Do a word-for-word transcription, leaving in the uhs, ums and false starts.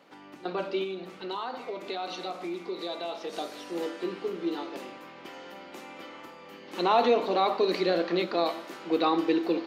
Number तीन, अनाज और तैयारशुदा फीड को ज़्यादा अरसे तक स्टोर बिल्कुल भी ना करें। अनाज और खुराक को ज़ख़ीरा रखने का गोदाम बिल्कुल